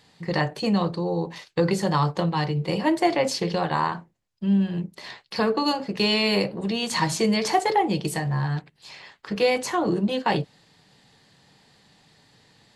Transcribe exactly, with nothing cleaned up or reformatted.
그 라틴어도 여기서 나왔던 말인데, 현재를 즐겨라. 음, 결국은 그게 우리 자신을 찾으란 얘기잖아. 그게 참 의미가